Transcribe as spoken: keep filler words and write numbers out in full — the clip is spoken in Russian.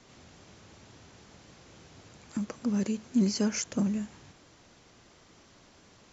а поговорить нельзя что ли